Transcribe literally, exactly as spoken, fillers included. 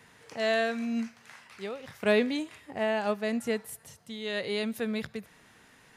Ähm, ja, ich freue mich, äh, auch wenn es jetzt die E M für mich betrifft.